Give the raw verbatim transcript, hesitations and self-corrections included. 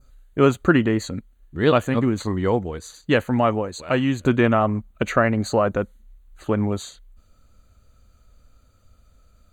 It was pretty decent. Really? I think oh, it was from your voice. Yeah, from my voice. Wow. I used it in um a training slide that Flynn was